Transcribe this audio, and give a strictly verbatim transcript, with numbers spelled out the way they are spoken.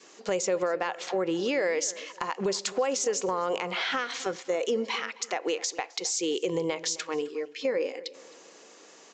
place over about forty years, uh, was twice as long and half of the impact that we expect to see in the next twenty-year period.